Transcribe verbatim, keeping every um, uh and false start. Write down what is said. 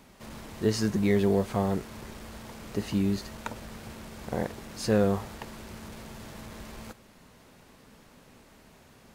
This is the Gears of War font diffused. Alright, so